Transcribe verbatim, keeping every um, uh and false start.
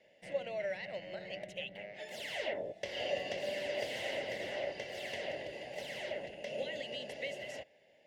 That's one order I don't mind taking. Wiley means business.